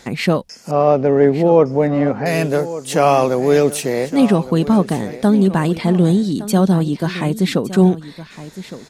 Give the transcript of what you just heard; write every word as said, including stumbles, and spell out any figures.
感受。Oh, the reward when you hand a child a wheelchair. 那种回报感，当你把一台轮椅交到一个孩子手中，